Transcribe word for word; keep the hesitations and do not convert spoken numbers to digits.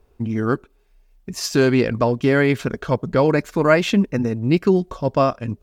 Europe, with Serbia and Bulgaria for the copper gold exploration, and then nickel, copper, and